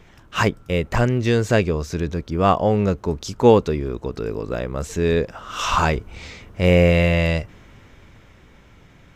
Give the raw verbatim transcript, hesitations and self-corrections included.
はい、えー、単純作業をするときは音楽を聴こうということでございます。はい。えー